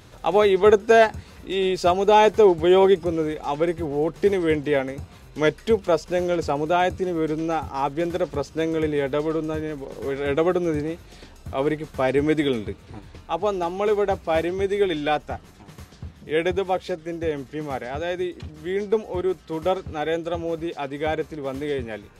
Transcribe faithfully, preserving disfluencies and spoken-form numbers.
അപ്പോൾ ഇവിടുത്തെ ഈ സമുദായത്തെ ഉപയോഗിക്കുന്നത് അവർക്ക് വോട്ടിന് വേണ്ടിയാണ്. മറ്റു പ്രശ്നങ്ങൾ സമുദായത്തിന് വരുന്ന ആഭ്യന്തര പ്രശ്നങ്ങളിൽ ഇടപെടുന്നതിന് ഇടപെടുന്നതിന് അവർക്ക് പരിമിതികളുണ്ട്. അപ്പോൾ നമ്മളിവിടെ പരിമിതികളില്ലാത്ത ഇടതുപക്ഷത്തിൻ്റെ എം പിമാരെ, അതായത് വീണ്ടും ഒരു തുടർ നരേന്ദ്രമോദി അധികാരത്തിൽ വന്നു കഴിഞ്ഞാൽ